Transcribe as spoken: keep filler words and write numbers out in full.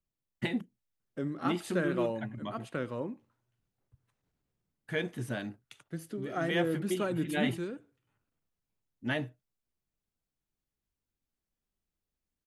Im Nicht zum Lulu Abstellraum. Kacke Im machen. Abstellraum. Könnte sein. Bist du Wäre eine, für bist du mich eine vielleicht. Tüte? Nein,